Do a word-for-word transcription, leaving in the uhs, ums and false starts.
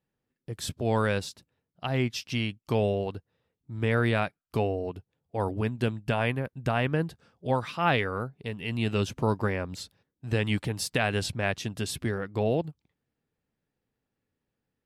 Explorist, I H G Gold, Marriott Gold, or Wyndham Dy- Diamond or higher in any of those programs, then you can status match into Spirit Gold.